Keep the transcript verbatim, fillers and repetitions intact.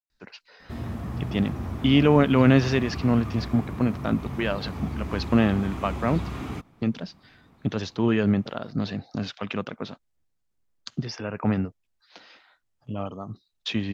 que tiene. Y lo, bu- lo bueno de esa serie es que no le tienes como que poner tanto cuidado, o sea, como que la puedes poner en el background mientras, mientras estudias, mientras, no sé, haces cualquier otra cosa. Yo te la recomiendo, la verdad. Sí, sí.